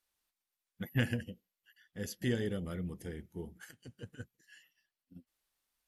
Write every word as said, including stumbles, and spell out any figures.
에스피아이란 말을 못하겠고.